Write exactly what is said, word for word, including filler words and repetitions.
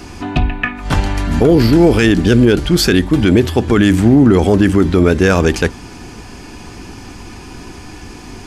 Bonjour et bienvenue à tous à l'écoute de Métropole et vous, le rendez-vous hebdomadaire avec la